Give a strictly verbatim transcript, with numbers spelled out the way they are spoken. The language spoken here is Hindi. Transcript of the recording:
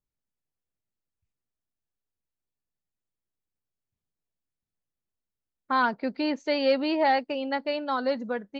हाँ, क्योंकि इससे ये भी है कहीं ना कहीं नॉलेज बढ़ती